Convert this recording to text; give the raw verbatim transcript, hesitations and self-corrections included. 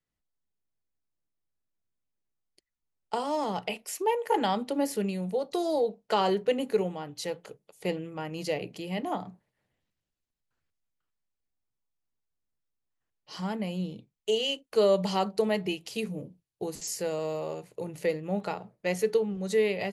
आ X Men का नाम तो मैं सुनी हूँ, वो तो काल्पनिक रोमांचक फिल्म मानी जाएगी, है ना? हाँ नहीं, एक अ, भाग तो मैं देखी हूँ उस अ, उन फिल्मों का। वैसे तो मुझे